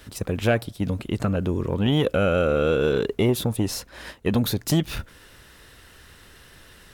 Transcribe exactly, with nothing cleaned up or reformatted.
qui s'appelle Jack et qui donc est un ado aujourd'hui, euh, et son fils. Et donc ce type